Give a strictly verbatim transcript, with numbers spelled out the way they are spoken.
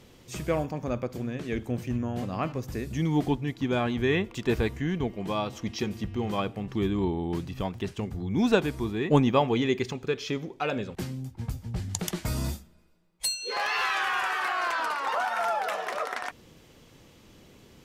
Super longtemps qu'on n'a pas tourné, il y a eu le confinement, on n'a rien posté. Du nouveau contenu qui va arriver, petite F A Q, donc on va switcher un petit peu, on va répondre tous les deux aux différentes questions que vous nous avez posées. On y va, envoyer les questions peut-être chez vous à la maison.